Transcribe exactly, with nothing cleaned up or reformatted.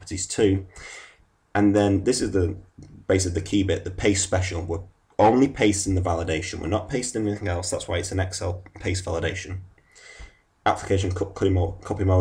these two. And then this is the basically the key bit, the paste special. We're only pasting the validation. We're not pasting anything else. That's why it's an Excel paste validation. Application copy mode, copy mode.